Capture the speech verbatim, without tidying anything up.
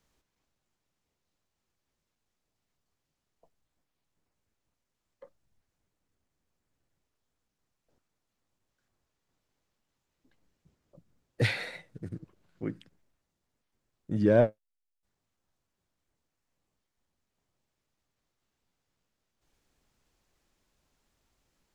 Uy, ya.